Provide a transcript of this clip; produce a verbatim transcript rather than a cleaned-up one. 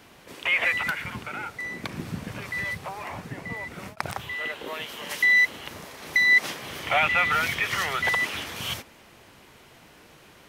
Pass up, run, get through it.